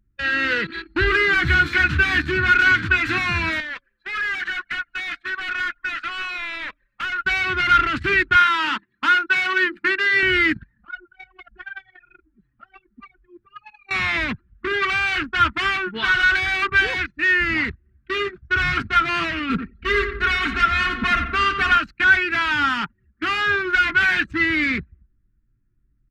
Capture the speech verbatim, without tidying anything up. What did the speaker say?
Julia Cascantessi Barracneso! Julia Cascantessi Barracneso! El Déu de la Rosita! El Déu infinit! El Déu etern! El petitó! Golers de falta de Leo Messi! Quin tros de gol! Quin tros de gol per tota l'escaire! Gol de Messi!